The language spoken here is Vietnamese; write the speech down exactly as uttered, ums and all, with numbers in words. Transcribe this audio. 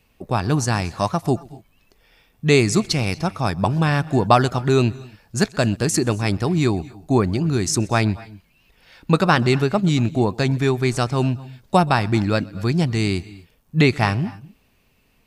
quả lâu dài khó khắc phục. Để giúp trẻ thoát khỏi bóng ma của bạo lực học đường, rất cần tới sự đồng hành thấu hiểu của những người xung quanh. Mời các bạn đến với góc nhìn của kênh vê o vê Giao thông qua bài bình luận với nhan đề Đề kháng.